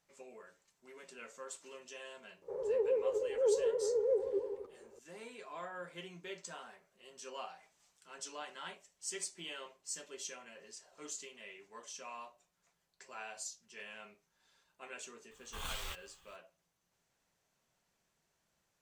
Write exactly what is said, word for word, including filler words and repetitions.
forward. We went to their first Bloom Jam, and they've been monthly ever since. And they are hitting big time in July. On July ninth, six p m, Simply Shona is hosting a workshop, class, jam. I'm not sure what the official title is, but